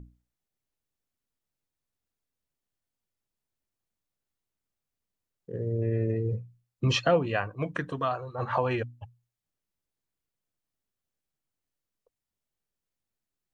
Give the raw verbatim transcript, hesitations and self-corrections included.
إيه، مش قوي يعني، ممكن تبقى منحوية.